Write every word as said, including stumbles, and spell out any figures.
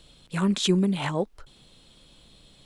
beyond human help?